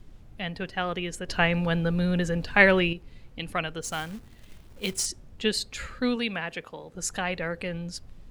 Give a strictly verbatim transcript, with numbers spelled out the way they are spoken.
and totality is the time when the moon is entirely in front of the sun. It's just truly magical. The sky darkens,